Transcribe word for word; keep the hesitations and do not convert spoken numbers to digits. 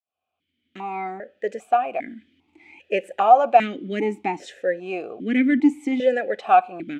are the decider. It's all about what is best for you. Whatever decision that we're talking about,